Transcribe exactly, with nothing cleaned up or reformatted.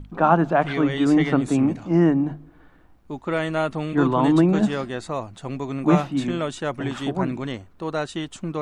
God is actually doing something in 우크라이나 동부 도네츠크 지역에서 정부군과 친러시아 분리주의 반군이 또다시 충돌